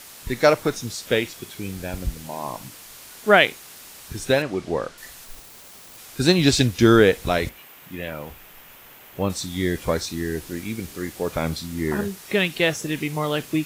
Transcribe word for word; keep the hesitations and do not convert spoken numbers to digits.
They got to put some space between them and the mom. Right. Because then it would work. Because then you just endure it, like, you know, once a year, twice a year, three, even three, four times a year. I'm going to guess that it'd be more like week